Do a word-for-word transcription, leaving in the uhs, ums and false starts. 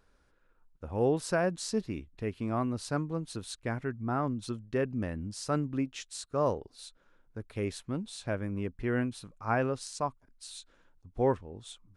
The whole sad city taking on the semblance of scattered mounds of dead men's sun-bleached skulls, the casements having the appearance of eyeless sockets, the portals